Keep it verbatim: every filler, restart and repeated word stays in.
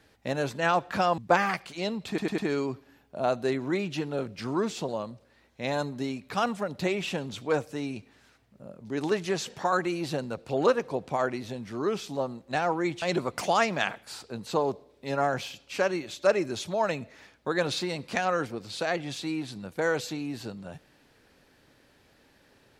and has now come back into uh, the region of Jerusalem, and the confrontations with the uh, religious parties and the political parties in Jerusalem now reach kind of a climax. And so in our study, study this morning, we're going to see encounters with the Sadducees and the Pharisees and the